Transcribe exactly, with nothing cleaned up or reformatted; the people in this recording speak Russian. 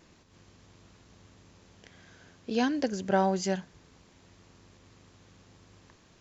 яндекс браузер